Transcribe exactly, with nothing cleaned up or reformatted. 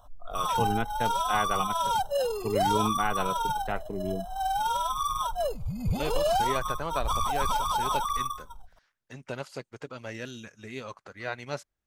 شغل مكتب، قاعد على مكتب طول اليوم، قاعد على اللابتوب بتاعك طول اليوم. والله بص، هي هتعتمد على طبيعه شخصيتك انت انت نفسك بتبقى ميال لايه اكتر. يعني مثلا